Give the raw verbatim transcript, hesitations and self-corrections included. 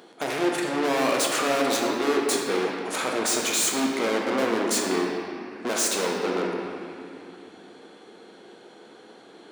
I hope you are as proud as you ought to be of having such a sweet girl belonging to you, nasty old woman.